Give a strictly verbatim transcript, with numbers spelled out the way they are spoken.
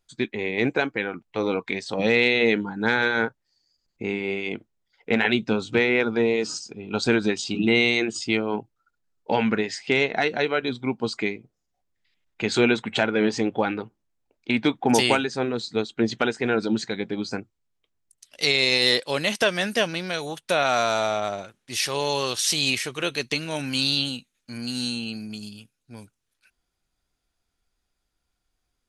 eh, entran, pero todo lo que es Zoé, Maná, eh, Enanitos Verdes, eh, Los Héroes del Silencio, Hombres G, hay, hay varios grupos que, que suelo escuchar de vez en cuando. ¿Y tú, como Sí. cuáles son los, los principales géneros de música que te gustan? Eh, honestamente a mí me gusta, yo sí, yo creo que tengo mi, mi, mi,